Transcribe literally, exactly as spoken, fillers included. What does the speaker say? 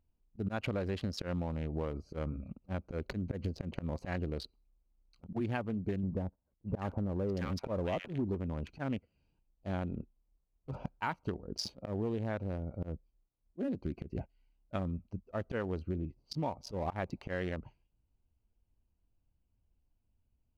the naturalization ceremony was um, at the convention center in Los Angeles. We haven't been da- downtown L A in, in quite a while because we live in Orange County. And afterwards, uh, we really had a, a we had three kids, yeah. Um, the, our third was really small, so I had to carry him.